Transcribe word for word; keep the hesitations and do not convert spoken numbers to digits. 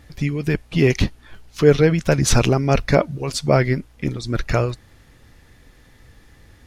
El objetivo de Piëch fue revitalizar la marca Volkswagen en los mercados.